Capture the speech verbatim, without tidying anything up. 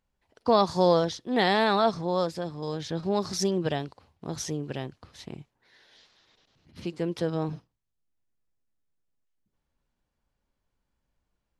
Com arroz. Não, arroz, arroz. Um arrozinho branco. Um arrozinho branco, sim. Fica muito bom.